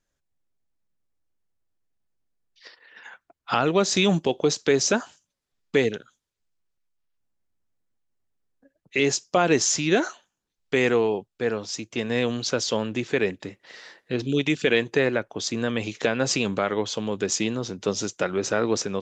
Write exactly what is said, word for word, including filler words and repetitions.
Algo así, un poco espesa, pero es parecida, pero, pero sí tiene un sazón diferente. Es muy diferente de la cocina mexicana, sin embargo, somos vecinos, entonces tal vez algo se nos